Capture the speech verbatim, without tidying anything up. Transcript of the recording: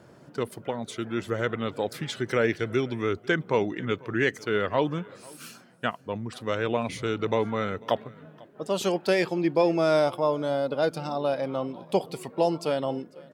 te verplaatsen. Dus we hebben het advies gekregen, wilden we tempo in het project uh, houden. Ja, dan moesten we helaas uh, de bomen kappen. Wat was er op tegen om die bomen gewoon uh, eruit te halen en dan toch te verplanten en dan